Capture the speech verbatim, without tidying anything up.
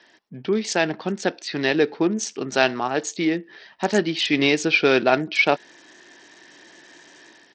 Durch seine konzeptionelle Kunst und seinen Malstil hat er die chinesische Landschaft